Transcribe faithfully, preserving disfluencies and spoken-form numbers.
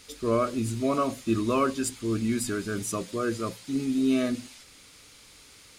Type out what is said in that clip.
Maharashtra is one of the largest producers and suppliers of Indian